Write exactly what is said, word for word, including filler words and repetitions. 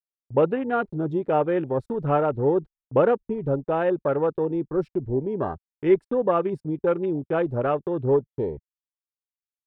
બદ્રીનાથ નજીક આવેલ વસુધારા ધોધ બરફથી ઢંકાયેલ પર્વતોની પૃષ્ઠભૂમિમાં એકસો બાવીસ મીટરની ઊંચાઈ ધરાવતો ધોધ છે.